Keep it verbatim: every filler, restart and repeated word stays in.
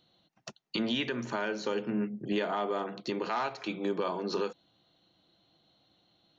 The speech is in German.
In jedem Fall sollten wir aber dem Rat gegenüber unsere